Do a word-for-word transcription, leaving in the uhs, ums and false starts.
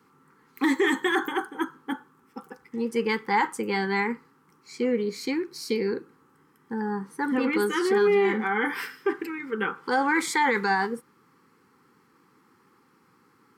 Need to get that together. Shooty, shoot, shoot. Uh, some Have people's we said children. We are? I don't even know. Well, we're shutterbugs.